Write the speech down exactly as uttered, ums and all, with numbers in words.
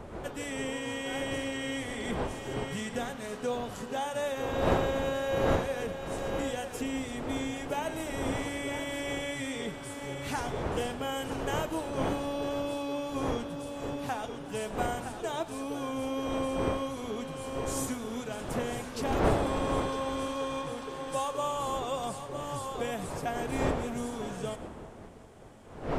دیدن دختر یتیمی ولی حق من نبود، حق من نبود، صورت کبود بابا بهترین روزا